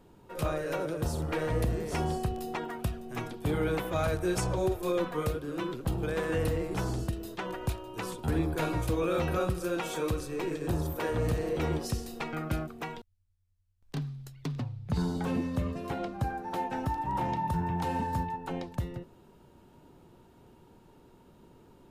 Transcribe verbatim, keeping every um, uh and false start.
Fires raise and purify this overburdened place. The Supreme Controller comes and shows his face.